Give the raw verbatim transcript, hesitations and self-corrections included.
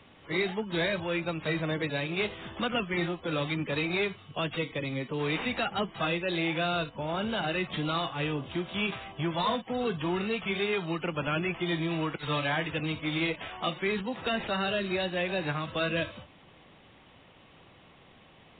Facebook जो है वो एकदम सही समय पे जाएंगे, मतलब फेसबुक पे लॉगिन करेंगे और चेक करेंगे। तो इसी का अब फायदा लेगा कौन? अरे चुनाव आयोग, क्योंकि युवाओं को जोड़ने के लिए, वोटर बनाने के लिए, न्यू वोटर्स और ऐड करने के लिए अब फेसबुक का सहारा लिया जाएगा, जहां पर